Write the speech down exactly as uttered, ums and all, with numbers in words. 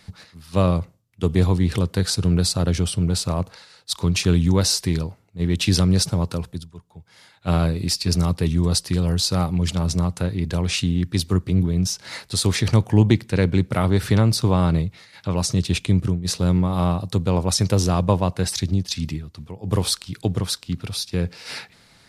v doběhových letech sedmdesát až osmdesát skončil U S Steel, největší zaměstnavatel v Pittsburghu. Jistě znáte U S Steelers a možná znáte i další Pittsburgh Penguins. To jsou všechno kluby, které byly právě financovány vlastně těžkým průmyslem a to byla vlastně ta zábava té střední třídy. To byl obrovský, obrovský prostě